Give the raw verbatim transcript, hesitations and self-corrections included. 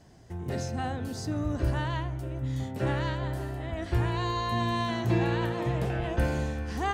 Yes, I'm so high, high, high, high.